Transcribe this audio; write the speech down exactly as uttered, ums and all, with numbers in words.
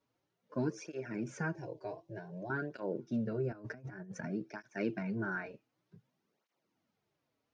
嗰次喺沙頭角南灣道見到有雞蛋仔格仔餅賣